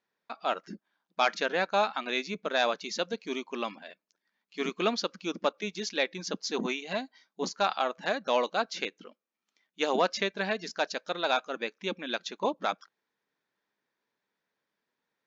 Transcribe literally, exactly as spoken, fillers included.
अर्थ। पाठचर्या का अंग्रेजी पर्यायवाची शब्द क्यूरिकुलम है। क्यूरिकुलम शब्द की उत्पत्ति जिस लैटिन शब्द से हुई है उसका अर्थ है दौड़ का क्षेत्र। यह वह क्षेत्र है जिसका चक्कर लगाकर व्यक्ति अपने लक्ष्य को प्राप्त